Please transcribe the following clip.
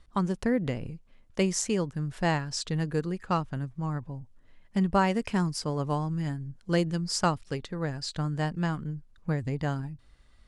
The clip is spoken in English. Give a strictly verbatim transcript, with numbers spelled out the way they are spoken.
On the third day they sealed them fast in a goodly coffin of marble, and by the counsel of all men laid them softly to rest on that mountain where they died.